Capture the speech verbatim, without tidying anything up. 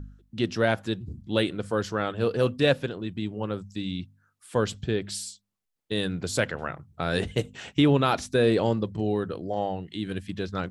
get drafted late in the first round, he'll he'll definitely be one of the first picks in the second round. Uh, he will not stay on the board long, even if he does not